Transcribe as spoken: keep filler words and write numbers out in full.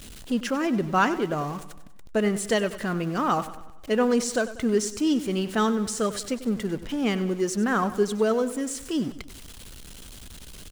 He tried to bite it off, but instead of coming off, it only stuck to his teeth, and he found himself sticking to the pan with his mouth as well as his feet.